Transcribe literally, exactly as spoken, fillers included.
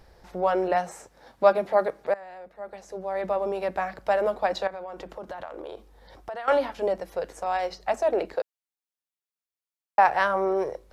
one less work in prog uh, progress to worry about when we get back, but I'm not quite sure if I want to put that on me. But I only have to knit the foot, so I, I certainly could. Yeah, um,